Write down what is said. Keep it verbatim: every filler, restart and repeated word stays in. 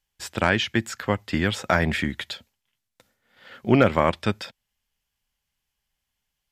des Dreispitz-Quartiers einfügt. Unerwartet